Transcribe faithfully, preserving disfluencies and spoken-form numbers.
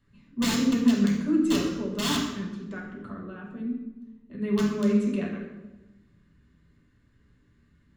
Well, I even had my coattails pulled off," answered Doctor Carr, laughing, and they went away together.